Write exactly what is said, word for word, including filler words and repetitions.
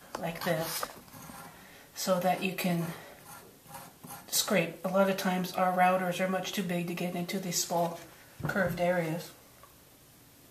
like this so that you can scrape. A lot of times our routers are much too big to get into these small curved areas.